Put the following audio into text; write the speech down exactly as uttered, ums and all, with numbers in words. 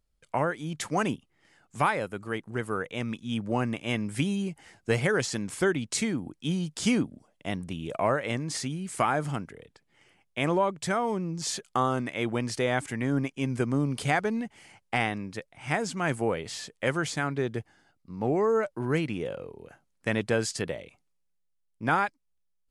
R E twenty, via the Great River M E one N V, the Harrison thirty-two E Q, and the R N C five hundred. Analog Tones on a Wednesday afternoon in the Moon Cabin, and has my voice ever sounded more radio than it does today? Not